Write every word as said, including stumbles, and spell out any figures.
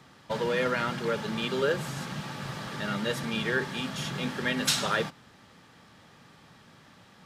all the way around to where the needle is, and on this meter each increment is five